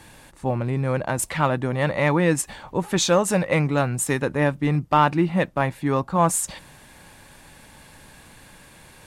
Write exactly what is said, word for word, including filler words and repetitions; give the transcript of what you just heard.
Formerly known as Caledonian Airways, officials in England say that they have been badly hit by fuel costs.